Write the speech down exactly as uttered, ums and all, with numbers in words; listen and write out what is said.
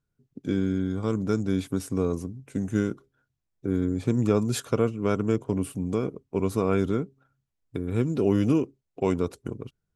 e, harbiden değişmesi lazım. Çünkü e, hem yanlış karar verme konusunda orası ayrı, e, hem de oyunu oynatmıyorlar.